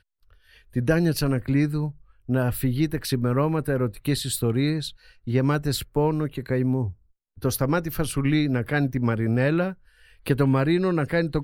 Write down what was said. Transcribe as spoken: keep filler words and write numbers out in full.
την Τάνια Τσανακλείδου να αφηγεί τα ξημερώματα ερωτικές ιστορίες γεμάτες πόνο και καημό, το Σταμάτη Φασουλή να κάνει τη Μαρινέλα και το Μαρίνο να κάνει το